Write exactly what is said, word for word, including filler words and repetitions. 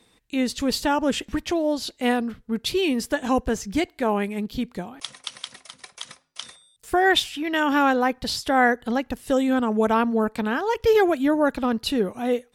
is to establish rituals and routines that help us get going and keep going. First, you know how I like to start. I like to fill you in on what I'm working on. I like to hear what you're working on too. I